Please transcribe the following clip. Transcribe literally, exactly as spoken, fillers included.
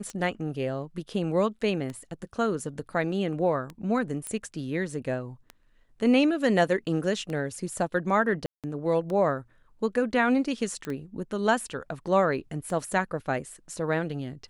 Nightingale became world famous at the close of the Crimean War more than sixty years ago. The name of another English nurse who suffered martyrdom in the World War will go down into history with the luster of glory and self-sacrifice surrounding it.